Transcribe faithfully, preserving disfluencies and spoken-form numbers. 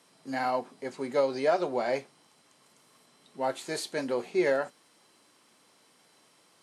Now, if we go the other way, watch this spindle here.